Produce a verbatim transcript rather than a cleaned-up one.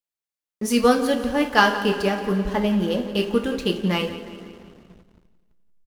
জীৱনযুদ্ধই কাক কেতিয়া কোনফালে নিয়ে একোটো ঠিক নাই